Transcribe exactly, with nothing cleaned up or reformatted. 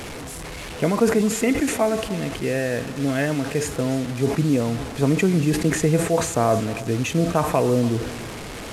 Que é uma coisa que a gente sempre fala aqui, né? Que é, não é uma questão de opinião. Principalmente hoje em dia isso tem que ser reforçado, né? Quer dizer, a gente não está falando